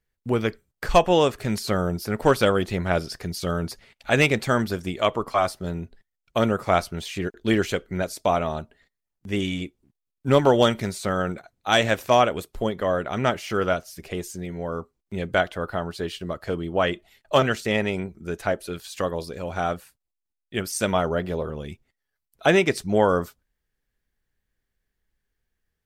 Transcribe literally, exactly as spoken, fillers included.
with a couple of concerns, and of course every team has its concerns. I think in terms of the upperclassmen, underclassmen leadership, and that's spot on. The number one concern, I have thought it was point guard. I'm not sure that's the case anymore. You know, back to our conversation about Kobe White, understanding the types of struggles that he'll have, you know, semi-regularly. I think it's more of